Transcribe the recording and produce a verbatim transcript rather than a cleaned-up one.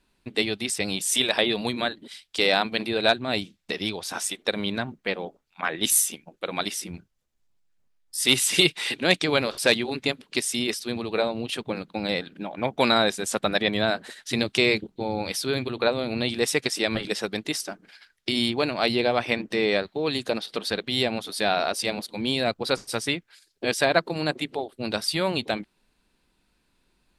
Ellos dicen, y sí les ha ido muy mal, que han vendido el alma y te digo, o sea, sí terminan, pero malísimo, pero malísimo. Sí, sí, no es que bueno, o sea, yo hubo un tiempo que sí estuve involucrado mucho con, con el, no, no con nada de satanaria ni nada, sino que con- estuve involucrado en una iglesia que se llama Iglesia Adventista. Y bueno, ahí llegaba gente alcohólica, nosotros servíamos, o sea, hacíamos comida, cosas así. O sea, era como una tipo fundación y también